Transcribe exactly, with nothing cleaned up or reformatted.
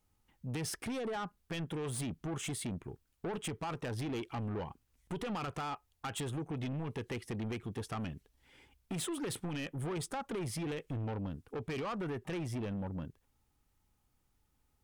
Descrierea pentru o zi, pur și simplu. Orice parte a zilei am lua. Putem arăta acest lucru din multe texte din Vechiul Testament. Iisus le spune, voi sta trei zile în mormânt, o perioadă de trei zile în mormânt.